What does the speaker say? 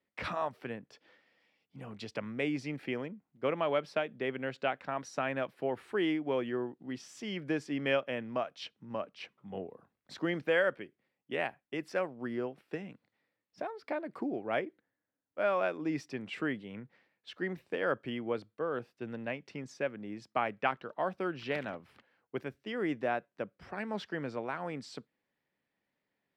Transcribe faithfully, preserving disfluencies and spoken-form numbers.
confident, you know, just amazing feeling. Go to my website, david nurse dot com, sign up for free. Well, you'll receive this email and much, much more. Scream therapy. Yeah, it's a real thing. Sounds kind of cool, right? Well, at least intriguing. Scream therapy was birthed in the nineteen seventies by Doctor Arthur Janov with a theory that the primal scream is allowing